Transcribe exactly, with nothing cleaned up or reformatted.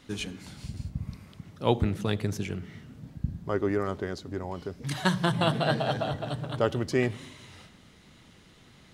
Incision. Open flank incision. Michael, you don't have to answer if you don't want to. Doctor Mateen?